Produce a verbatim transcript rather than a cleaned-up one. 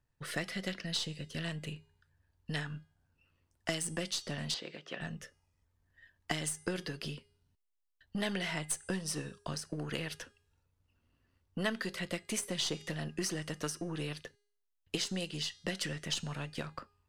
A fedhetetlenséget jelenti? Nem. Ez becstelenséget jelent. Ez ördögi. Nem lehetsz önző az Úrért. Nem köthetek tisztességtelen üzletet az Úrért, és mégis becsületes maradjak.